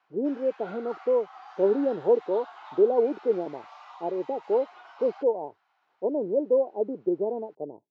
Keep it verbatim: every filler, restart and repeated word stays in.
ᱨᱤᱱ ᱨᱮ ᱛᱟᱦᱮᱱ ᱚᱠᱛᱚ ᱠᱟᱹᱣᱰᱤᱭᱟᱱ ᱦᱚᱲ ᱠᱚ ᱵᱮᱞᱟᱣᱩᱰ ᱠᱚ ᱧᱟᱢᱟ ᱟᱨ ᱮᱴᱟᱜ ᱠᱚ ᱠᱚᱥᱴᱚᱜᱼᱟ᱾ ᱚᱱᱟ ᱧᱮᱞ ᱫᱚ ᱟᱹᱰᱤ ᱵᱮᱡᱟᱨᱟᱱᱟᱜ ᱠᱟᱱᱟ।